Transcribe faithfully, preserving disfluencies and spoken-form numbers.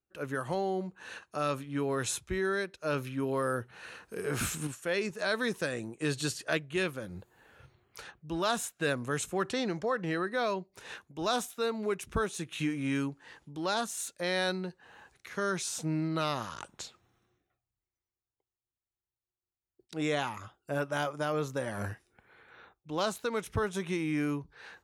of your home, of your spirit, of your faith, everything is just a given. Bless them. Verse fourteen, important. Here we go. Bless them which persecute you. Bless and curse not. Yeah, that, that, that was there. Bless them which persecute you.